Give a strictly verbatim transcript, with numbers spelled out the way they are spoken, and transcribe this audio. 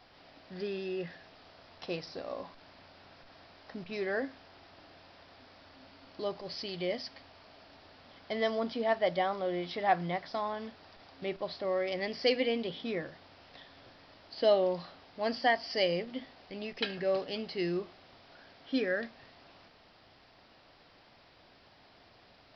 the queso. Computer, local C disk, and then once you have that downloaded, it should have Nexon, MapleStory, and then save it into here. So once that's saved, then you can go into here